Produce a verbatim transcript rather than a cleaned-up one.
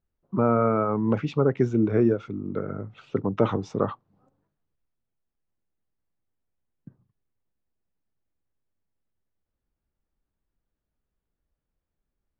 ما ما فيش مراكز اللي هي في ال- في المنتخب الصراحة.